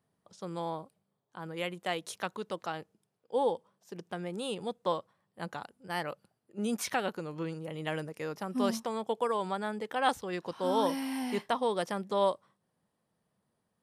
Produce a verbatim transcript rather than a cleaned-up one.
そのあのやりたい企画とかをするためにもっとなんかなんやろ認知科学の分野になるんだけどちゃんと人の心を学んでからそういうことを言った方がちゃんと